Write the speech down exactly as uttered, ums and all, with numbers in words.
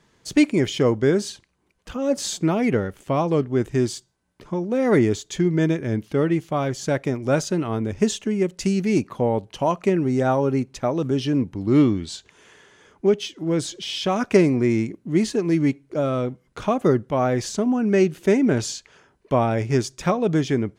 Speaking of showbiz, Todd Snyder followed with his hilarious two minute and thirty-five second lesson on the history of T V called Talkin' Reality Television Blues, which was shockingly recently re- uh, covered by someone made famous by his television